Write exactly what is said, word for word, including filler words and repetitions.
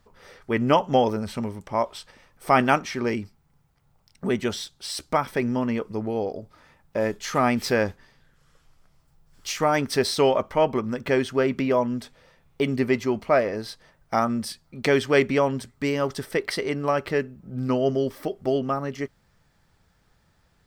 We're not more than the sum of our parts. Financially, we're just spaffing money up the wall, uh, trying to trying to sort a problem that goes way beyond individual players and goes way beyond being able to fix it in like a normal football manager.